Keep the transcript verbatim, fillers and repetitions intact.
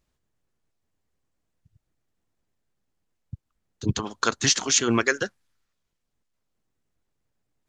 انت ما فكرتش تخش في المجال ده؟